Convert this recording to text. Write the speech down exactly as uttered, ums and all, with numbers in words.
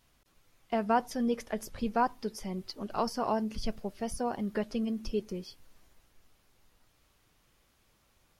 Er war zunächst als Privatdozent und außerordentlicher Professor in Göttingen tätig.